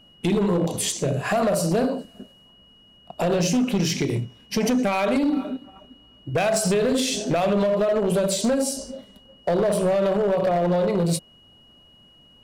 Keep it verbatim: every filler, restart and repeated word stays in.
ilm o'qitishda hammasida ana shu turish kerak. Chunki ta'lim dars berish, ma'lumotlarni uzatish emas, Alloh subhanahu va taoloning